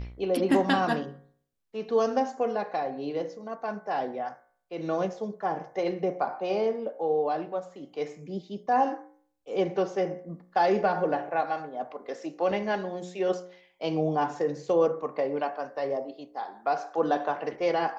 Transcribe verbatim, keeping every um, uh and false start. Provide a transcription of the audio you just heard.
y le digo, mami, si tú andas por la calle y ves una pantalla que no es un cartel de papel o algo así, que es digital, entonces cae bajo la rama mía, porque si ponen anuncios en un ascensor porque hay una pantalla digital, vas por la carretera